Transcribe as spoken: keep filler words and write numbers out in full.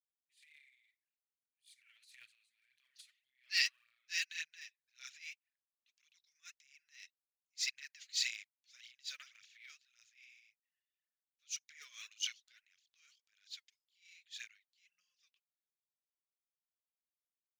Ναι, ναι, ναι, ναι. Δηλαδή το πρώτο κομμάτι είναι η συνέντευξη που θα γίνει σε ένα γραφείο, δηλαδή θα σου πει ο άλλος έχω κάνει αυτό, έχω περάσει από εκεί, ξέρω εκείνο, θα το...